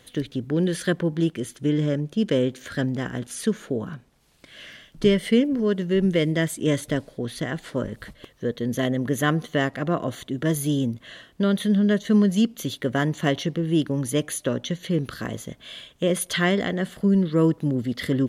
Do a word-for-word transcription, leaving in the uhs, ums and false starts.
Durch die Bundesrepublik ist Wilhelm die Welt fremder als zuvor. Der Film wurde Wim Wenders erster großer Erfolg, wird in seinem Gesamtwerk aber oft übersehen. neunzehnhundertfünfundsiebzig gewann Falsche Bewegung sechs deutsche Filmpreise. Er ist Teil einer frühen Road-Movie-Trilogie.